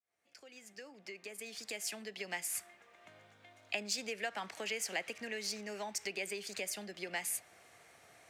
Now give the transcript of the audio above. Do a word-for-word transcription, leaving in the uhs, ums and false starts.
Électrolyse d'eau ou de gazéification de biomasse. Engie développe un projet sur la technologie innovante de gazéification de biomasse.